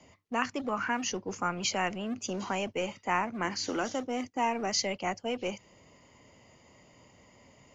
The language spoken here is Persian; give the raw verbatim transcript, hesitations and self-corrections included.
وقتی با هم شکوفا میشویم، تیم‌های بهتر، محصولات بهتر و شرکت‌های بهتر